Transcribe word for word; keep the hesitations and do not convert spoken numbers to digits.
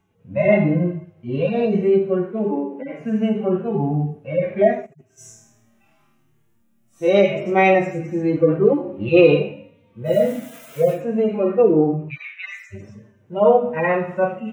then A is equal to x is equal to A plus six. Say x minus six is equal to A, then x is equal to A plus six. Now I am substituting